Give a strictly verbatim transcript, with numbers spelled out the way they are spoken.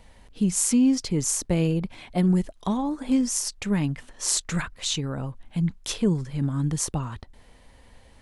He seized his spade and with all his strength struck Shiro and killed him on the spot.